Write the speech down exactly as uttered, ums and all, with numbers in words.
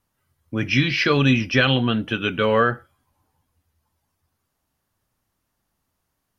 Would you show these gentlemen to the door?